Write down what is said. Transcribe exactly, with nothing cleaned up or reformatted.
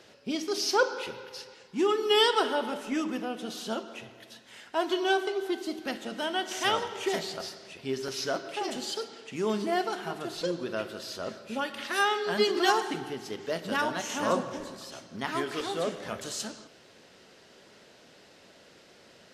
He's the subject. You'll never have a fugue without a subject. And nothing fits it better than a countess. He's the subject. subject. You'll never have a fugue without a subject. Like hand and in nothing glove. Fits it better now than a countess. Now here's a subject.